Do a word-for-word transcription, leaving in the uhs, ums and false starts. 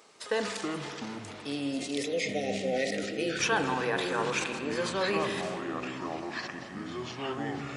I izložba projekat Ipša, novi arheološki izazovi.